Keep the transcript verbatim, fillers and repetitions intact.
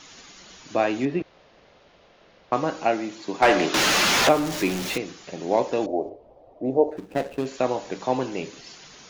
By using Muhammad Arif Suhaimi, Thum Bing Chin, and Walter Woon, we hope to capture some of the common names.